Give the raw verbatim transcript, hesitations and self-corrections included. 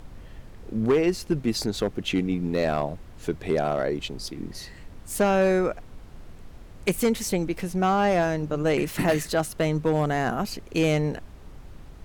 Where's the business opportunity now for P R agencies? So it's interesting because my own belief has just been borne out in